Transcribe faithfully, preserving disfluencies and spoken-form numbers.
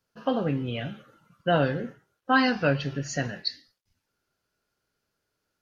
The following year, though, by a vote of the Senate.